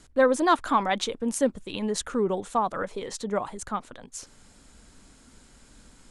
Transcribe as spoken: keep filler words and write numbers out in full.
There was enough comradeship and sympathy in this crude old father of his to draw his confidence.